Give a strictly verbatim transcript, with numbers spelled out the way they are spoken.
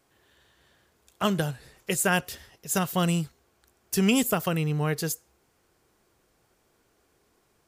I'm done. It's not, it's not funny. To me, it's not funny anymore. It's just,